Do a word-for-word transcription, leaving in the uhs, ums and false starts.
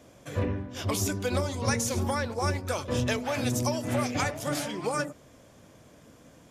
I'm sipping on you like some fine wine though, and when it's over, I press rewind.